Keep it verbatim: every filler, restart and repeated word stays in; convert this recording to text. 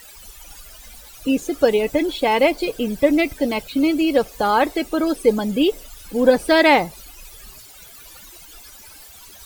इस पर्यटन शैह्रै च इंटरनैट्ट कनैक्शनें दी रफ्तार ते भरोसेमंदी पुरअसर ऐ।